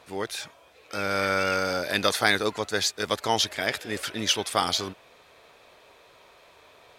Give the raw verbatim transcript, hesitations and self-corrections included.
wordt. Uh, en dat Feyenoord ook wat, west, uh, wat kansen krijgt in die, in die slotfase.